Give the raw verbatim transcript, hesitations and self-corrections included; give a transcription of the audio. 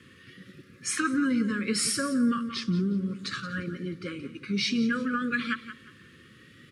Suddenly there is so much more time in a day because she no longer has